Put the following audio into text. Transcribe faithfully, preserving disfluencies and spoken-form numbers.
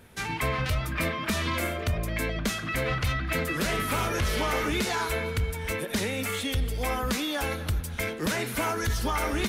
Rainforest warrior, ancient warrior, rainforest warrior.